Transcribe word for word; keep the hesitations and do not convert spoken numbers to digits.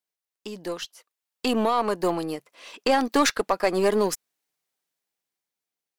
И дождь, и мамы дома нет, и Антошка пока не вернулся.